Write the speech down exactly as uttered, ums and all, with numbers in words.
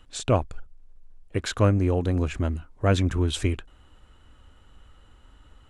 "Stop!" exclaimed the old Englishman, rising to his feet.